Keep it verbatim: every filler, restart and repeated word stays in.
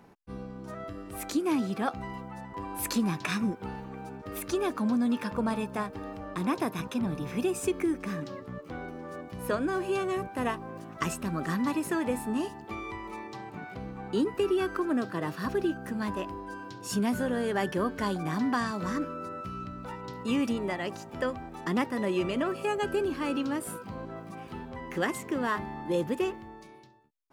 好きな色、好きな家具、好きな小物に囲まれたあなただけのリフレッシュ空間。そんなお部屋があったら明日も頑張れそうですね。インテリア小物からファブリックまで品揃えは業界ナンバーワン。ユーリンならきっとあなたの夢のお部屋が手に入ります。詳しくはウェブで